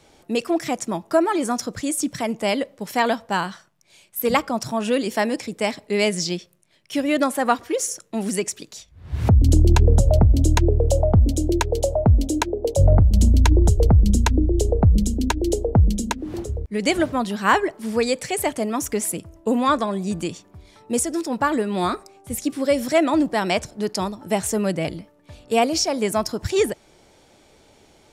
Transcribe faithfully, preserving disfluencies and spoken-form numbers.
Mais concrètement, comment les entreprises s'y prennent-elles pour faire leur part? C'est là qu'entrent en jeu les fameux critères E S G. Curieux d'en savoir plus? On vous explique. Le développement durable, vous voyez très certainement ce que c'est, au moins dans l'idée. Mais ce dont on parle moins, c'est ce qui pourrait vraiment nous permettre de tendre vers ce modèle. Et à l'échelle des entreprises,